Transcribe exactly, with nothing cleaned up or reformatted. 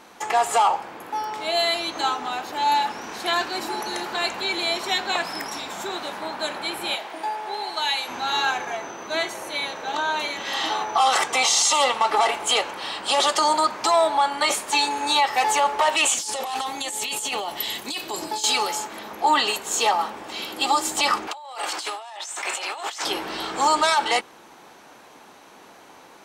Сказал. Эй, тамаша, шага шуду хакеле, шага сучи, шуду булдар дизе. Улай мары, васегайра. Ах ты шельма, говорит дед. Я же эту луну дома на стене хотел повесить, чтобы она мне светила. Не получилось. Улетела. И вот с тех пор в чувашской деревушке луна, блядь,